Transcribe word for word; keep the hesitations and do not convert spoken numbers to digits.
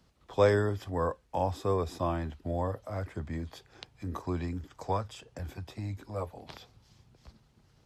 Players were also assigned more attributes, including clutch and fatigue levels.